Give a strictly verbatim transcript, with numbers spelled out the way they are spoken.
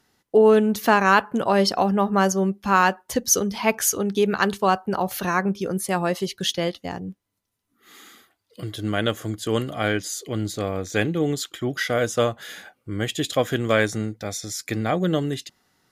und verraten euch auch nochmal so ein paar Tipps und Hacks und geben Antworten auf Fragen, die uns sehr häufig gestellt werden. Und in meiner Funktion als unser Sendungsklugscheißer möchte ich darauf hinweisen, dass es genau genommen nicht